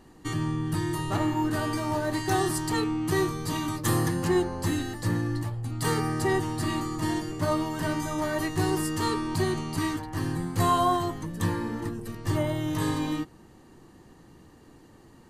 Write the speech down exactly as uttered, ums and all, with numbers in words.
Boat on the water goes toot toot toot, toot toot toot, toot toot toot. Boat on the water goes toot toot toot all through the day.